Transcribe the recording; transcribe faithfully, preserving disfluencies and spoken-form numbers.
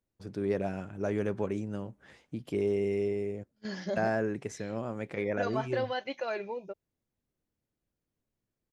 si tuviera labio leporino y que tal, que se me, me caiga la Lo más liga. traumático del mundo.